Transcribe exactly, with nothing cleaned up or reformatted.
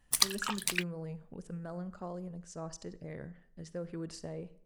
He listened gloomily, with a melancholy and exhausted air, as though he would say,